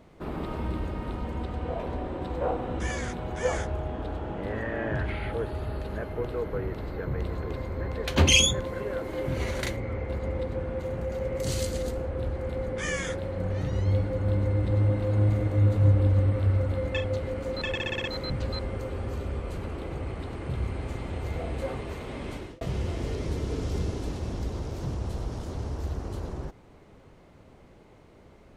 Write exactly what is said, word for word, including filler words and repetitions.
Ні, щось не подобається мені тут. Не порядку.